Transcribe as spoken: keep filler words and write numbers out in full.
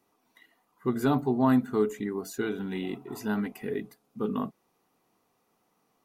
For example, wine poetry was certainly Islamicate, but not